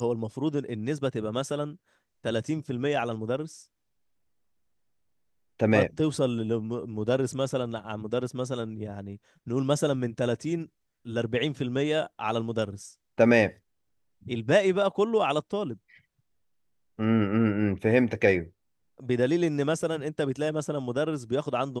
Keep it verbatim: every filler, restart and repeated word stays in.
هو المفروض إن النسبة تبقى مثلا ثلاثين في المية على المدرس، تمام. توصل للمدرس مثلا، على المدرس مثلا يعني نقول مثلا من ثلاثين ل أربعين في المية على المدرس، تمام. الباقي بقى كله على الطالب. امم امم فهمتك، ايوه. بدليل ان مثلا انت بتلاقي مثلا مدرس بياخد عنده